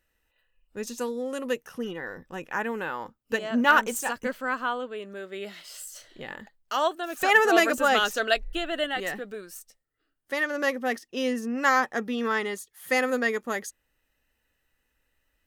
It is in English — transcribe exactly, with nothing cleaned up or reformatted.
It was just a little bit cleaner. Like, I don't know. But yeah, not... I'm it's sucker not, for a Halloween movie. I just, yeah. All of them except Phantom of the Megaplex. Monster. I'm like, give it an extra yeah. boost. Phantom of the Megaplex is not a B minus. Phantom of the Megaplex